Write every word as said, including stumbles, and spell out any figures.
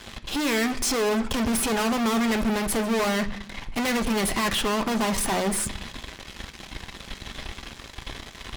Here, too, can be seen all the modern implements of war, and everything is actual or life-size.